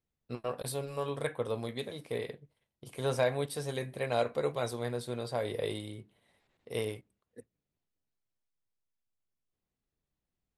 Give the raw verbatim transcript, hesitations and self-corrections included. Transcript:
No, eso no lo recuerdo muy bien, el que, el que lo sabe mucho es el entrenador, pero más o menos uno sabía ahí. eh,